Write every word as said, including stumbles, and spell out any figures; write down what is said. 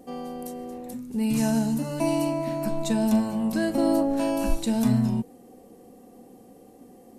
내 영혼이 확정되고 확정